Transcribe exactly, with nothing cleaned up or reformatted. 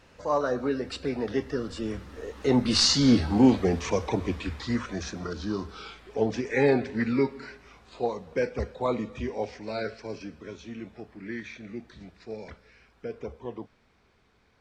Well, I will explain a little the N B C movement for competitiveness in Brazil. On the end, we look for a better quality of life for the Brazilian population, looking for better product.